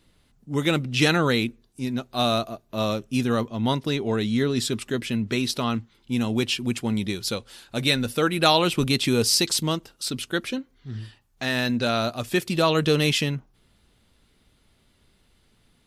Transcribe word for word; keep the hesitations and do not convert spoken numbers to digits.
we're going to generate in uh, uh, either a, a monthly or a yearly subscription based on, you know, which which one you do. So again, the thirty dollars will get you a six month subscription, mm-hmm. and uh, a fifty dollars donation